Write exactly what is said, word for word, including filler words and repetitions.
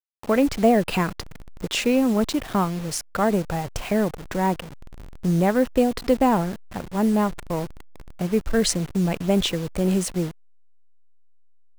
According to their account, the tree on which it hung was guarded by a terrible dragon, who never failed to devour, at one mouthful, every person who might venture within his reach.